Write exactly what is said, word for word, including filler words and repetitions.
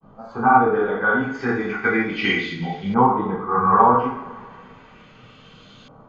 Nazionale della Galizia del tredicesimo in ordine cronologico